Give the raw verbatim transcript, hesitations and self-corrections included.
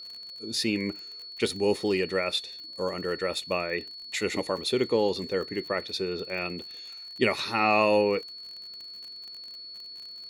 seem just woefully addressed or under-addressed by traditional pharmaceuticals and therapeutic practices, and, you know, how